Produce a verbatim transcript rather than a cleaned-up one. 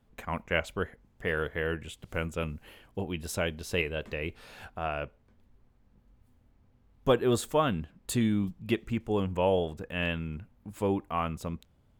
Count Jasper Hair. Just depends on what we decide to say that day. Uh, but it was fun to get people involved and vote on some